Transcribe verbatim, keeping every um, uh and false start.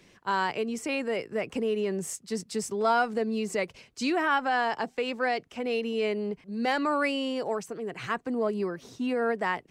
Uh, and you say that, that Canadians just, just love the music. Do you have a, a favorite Canadian memory or something that happened while you were here that